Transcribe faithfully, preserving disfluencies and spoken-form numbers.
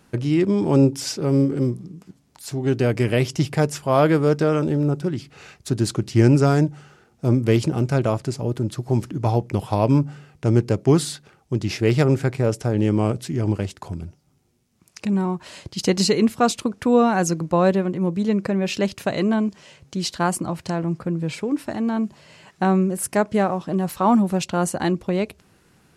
geben und ähm, im Zuge der Gerechtigkeitsfrage wird ja dann eben natürlich zu diskutieren sein, ähm, welchen Anteil darf das Auto in Zukunft überhaupt noch haben, damit der Bus und die schwächeren Verkehrsteilnehmer zu ihrem Recht kommen. Genau. Die städtische Infrastruktur, also Gebäude und Immobilien, können wir schlecht verändern. Die Straßenaufteilung können wir schon verändern. Ähm, es gab ja auch in der Fraunhofer Straße ein Projekt,